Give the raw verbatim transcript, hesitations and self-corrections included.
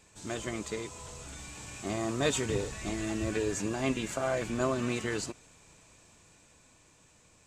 measuring tape and measured it, and it is ninety-five millimeters.